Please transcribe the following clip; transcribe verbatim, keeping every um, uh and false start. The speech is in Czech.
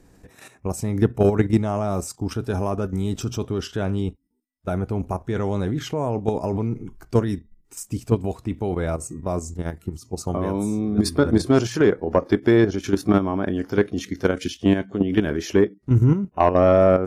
vlastne niekde po originále a skúšate hľadať niečo, čo tu ešte ani, dajme tomu, papierovo nevyšlo, alebo, alebo ktorý z týchto dvoch typů vás, vás nějakým způsobem viac? Um, my, jsme, my jsme řešili oba typy, řešili jsme, máme i některé knížky, které v češtině jako nikdy nevyšly, mm-hmm. ale